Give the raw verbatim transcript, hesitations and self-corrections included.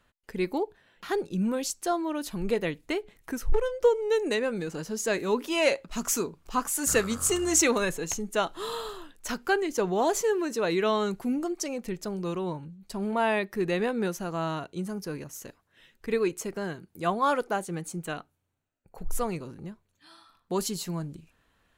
그리고 한 인물 시점으로 전개될 때 그 소름 돋는 내면 묘사. 저 진짜 여기에 박수. 박수 진짜 미친 듯이 보냈어요. 진짜 작가님 진짜 뭐 하시는 분인지 막 이런 궁금증이 들 정도로 정말 그 내면 묘사가 인상적이었어요. 그리고 이 책은 영화로 따지면 진짜 곡성이거든요. 멋이 중언니.